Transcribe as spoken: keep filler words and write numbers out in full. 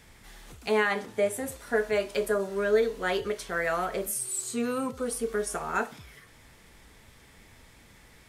And this is perfect. It's a really light material. It's super, super soft.